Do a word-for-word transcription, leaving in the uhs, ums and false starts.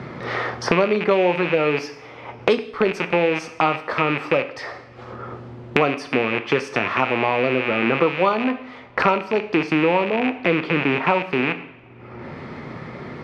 So let me go over those eight principles of conflict once more, just to have them all in a row. Number one, conflict is normal and can be healthy.